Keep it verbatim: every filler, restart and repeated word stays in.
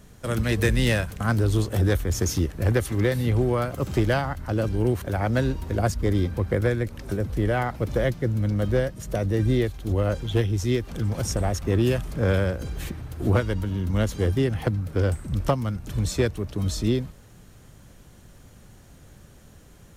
الميدانية عندها زوز أهداف أساسية. الهدف الأولاني هو اطلاع على ظروف العمل العسكريين، وكذلك الاطلاع والتأكد من مدى استعدادية وجاهزية المؤسسة العسكرية. وهذا بالمناسبة هذه نحب نطمن التونسيات والتونسيين